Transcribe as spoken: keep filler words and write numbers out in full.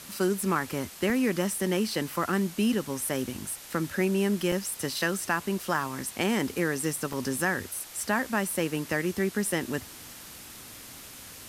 Foods Market. They're your destination for unbeatable savings. From premium gifts to show-stopping flowers and irresistible desserts. Start by saving thirty-three percent with